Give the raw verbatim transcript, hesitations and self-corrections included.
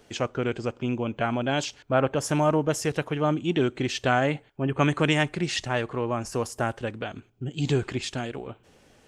és akkor jött ez a Klingon támadás. Bár ott azt hiszem arról beszéltek, hogy valami időkristály, mondjuk amikor ilyen kristályokról van szó a Star Trekben. Időkristályról.